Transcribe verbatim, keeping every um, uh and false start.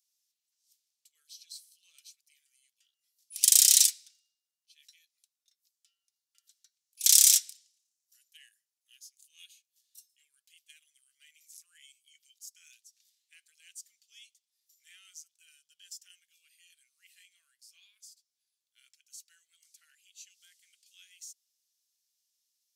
to where it's just flush with the end of the U-bolt. Check it. Right there. Nice and flush. You'll repeat that on the remaining three U-bolt studs. After that's complete, now is the, the best time to go ahead and rehang our exhaust. Uh, put the spare wheel and tire heat shield back into place.